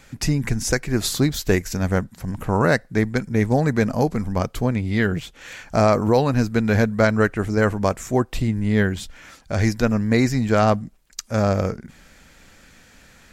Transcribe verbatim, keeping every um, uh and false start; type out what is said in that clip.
seventeen consecutive sweepstakes, and if I'm correct, they've been they've only been open for about twenty years. Uh, Roland has been the head band director for there for about fourteen years. Uh, he's done an amazing job. Uh,